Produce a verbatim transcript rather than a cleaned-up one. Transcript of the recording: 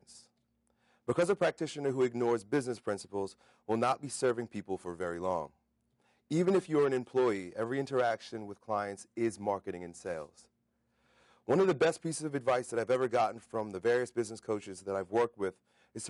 Because a practitioner who ignores business principles will not be serving people for very long. Even if you're an employee, every interaction with clients is marketing and sales. One of the best pieces of advice that I've ever gotten from the various business coaches that I've worked with is to